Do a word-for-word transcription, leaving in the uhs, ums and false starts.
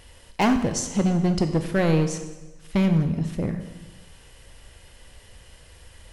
Apis had invented the phrase family affair.